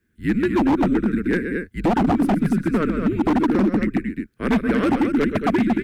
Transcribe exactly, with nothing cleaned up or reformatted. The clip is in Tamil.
என்னங்க ஊர்ல நடந்துருக்க இதோட பிசினஸ்க்கு நான் மூணு தொழில் ஆரம்பிச்சிட்டேன். ஆனா யாரும் கண்டுக்கவே இல்லை.